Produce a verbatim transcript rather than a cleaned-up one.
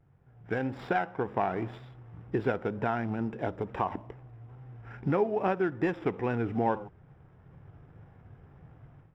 then sacrifice is at the diamond at the top. No other discipline is more